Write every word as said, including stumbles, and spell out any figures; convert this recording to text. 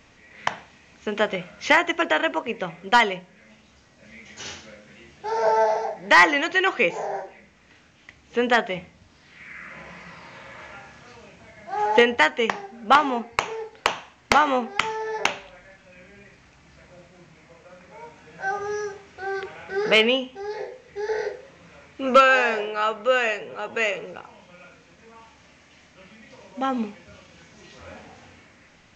Séntate. Ya te falta re poquito. Dale. Dale, no te enojes. Séntate. Séntate. Vamos. Vamos. Vení. Venga, venga, venga. Vamos.